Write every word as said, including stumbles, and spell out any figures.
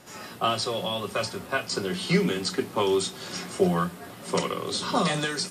Uh, so all the festive pets and their humans could pose for photos. Huh. And there's